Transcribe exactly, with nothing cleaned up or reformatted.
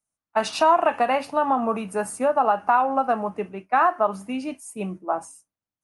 Això requereix la memorització de la taula de multiplicar dels dígits simples.